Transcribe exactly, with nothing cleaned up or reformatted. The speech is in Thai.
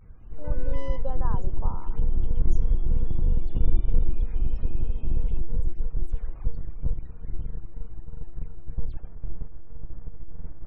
พูดดีก็ด่าดีกว่า